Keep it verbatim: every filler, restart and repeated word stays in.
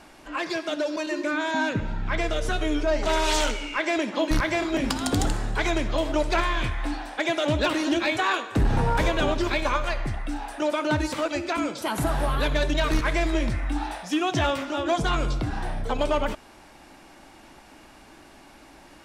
Anh em ta đồng nguyên lên gang, anh em ta sát bên đây, anh em mình không đi, anh em mình, anh em mình không đột ca, anh em ta đột làm đi những anh ta, anh em nào có chút anh thắng đấy, đồ vàng là đi chơi với căng, chả sợ quá, làm cái từ nhau đi, anh em mình, gì nó chẳng nó răng, thằng bắn bắn bắn.